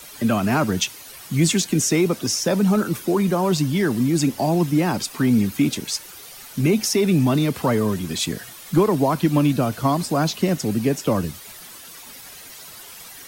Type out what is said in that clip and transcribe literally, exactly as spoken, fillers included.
And on average, users can save up to seven hundred forty dollars a year when using all of the app's premium features. Make saving money a priority this year. Go to rocketmoney.com slash cancel to get started.